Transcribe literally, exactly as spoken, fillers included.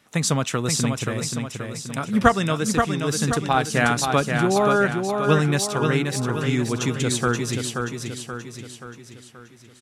Thanks so much for listening today. Listening today. Now, you probably know this if you listen to podcasts, but your willingness to rate and review what you've just heard is a